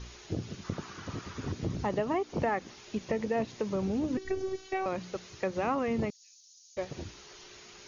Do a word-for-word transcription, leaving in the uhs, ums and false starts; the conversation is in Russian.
А давай так, и тогда, чтобы музыка звучала, чтоб сказала иногда.